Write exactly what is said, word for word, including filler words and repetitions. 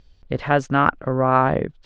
It has not arrived.